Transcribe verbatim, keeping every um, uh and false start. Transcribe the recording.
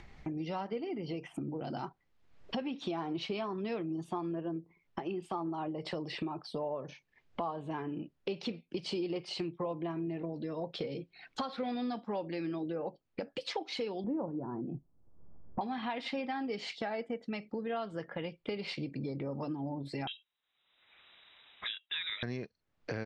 Mücadele edeceksin burada. Tabii ki yani şeyi anlıyorum, insanların insanlarla çalışmak zor. Bazen ekip içi iletişim problemleri oluyor, okey. Patronunla problemin oluyor. Ya birçok şey oluyor yani. Ama her şeyden de şikayet etmek, bu biraz da karakter işi gibi geliyor bana Oğuz ya. Hani e,